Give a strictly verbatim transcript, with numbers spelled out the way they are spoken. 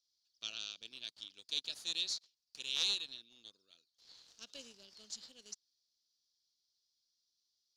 para venir aquí. Lo que hay que hacer es creer en el mundo rural. Ha pedido al consejero de